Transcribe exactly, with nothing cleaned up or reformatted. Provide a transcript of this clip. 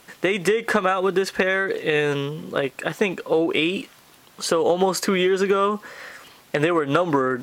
They did come out with this pair in like I think oh eight, so almost two years ago, and they were numbered